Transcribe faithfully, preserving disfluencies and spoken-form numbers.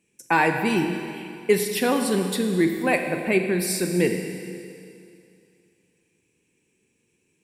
I V is chosen to reflect the papers submitted.